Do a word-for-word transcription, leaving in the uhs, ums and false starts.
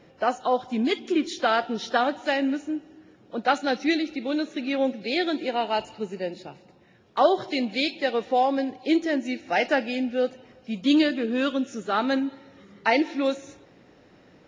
dass auch die Mitgliedstaaten stark sein müssen und dass natürlich die Bundesregierung während ihrer Ratspräsidentschaft auch den Weg der Reformen intensiv weitergehen wird. Die Dinge gehören zusammen. Einfluss